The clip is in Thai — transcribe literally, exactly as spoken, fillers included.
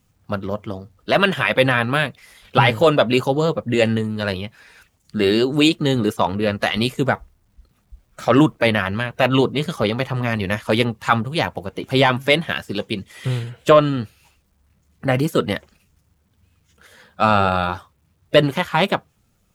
มันลดลงและมันหายไปนานมากหลายคนแบบรีคอเวอร์แบบเดือนนึงอะไรเงี้ยหรือวีคนึงหรือสองเดือนแต่อันนี้คือแบบเขาหลุดไปนานมากแต่หลุดนี่คือเขายังไปทำงานอยู่นะเขายังทำทุกอย่างปกติพยายามเฟ้นหาศิลปินจนในที่สุดเนี่ยเอ่อเป็นคล้ายๆกับ